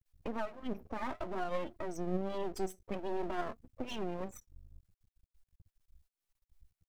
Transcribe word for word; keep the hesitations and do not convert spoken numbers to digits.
if I really thought about it as me just thinking about things,